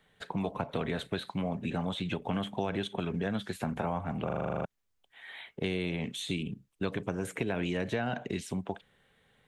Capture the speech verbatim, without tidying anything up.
convocatorias, pues como digamos, si yo conozco varios colombianos que están trabajando. Eh, sí, lo que pasa es que la vida ya es un poco